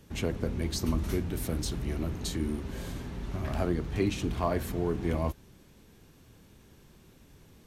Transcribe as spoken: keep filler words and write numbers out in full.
Check that makes them a good defensive unit to uh, having a patient high forward the off.